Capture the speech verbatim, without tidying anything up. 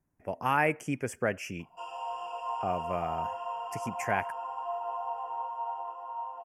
Well, I keep a spreadsheet of uh, to keep track